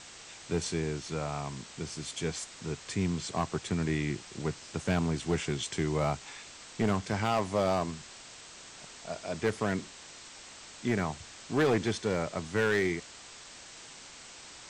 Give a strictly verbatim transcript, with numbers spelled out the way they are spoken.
This is um, this is just the team's opportunity with the family's wishes to, uh, you know, to have um, a, a different, you know, really just a, a very